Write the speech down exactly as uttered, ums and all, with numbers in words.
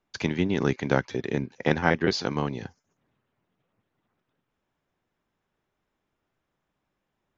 is conveniently conducted in anhydrous ammonia.